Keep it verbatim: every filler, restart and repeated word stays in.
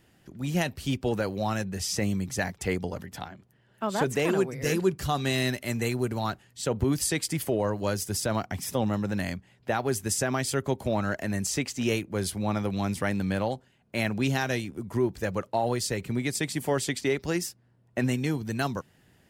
we had people that wanted the same exact table every time. Oh, that's so they would weird. They would come in and they would want so booth sixty-four was the semi. I still remember the name. That was the semicircle corner, and then sixty-eight was one of the ones right in the middle. And we had a group that would always say, "Can we get sixty-four, sixty-eight, please?" And they knew the number.